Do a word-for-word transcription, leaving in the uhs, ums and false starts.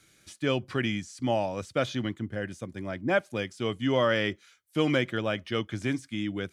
still pretty small, especially when compared to something like Netflix. So if you are a filmmaker like Joe Kosinski with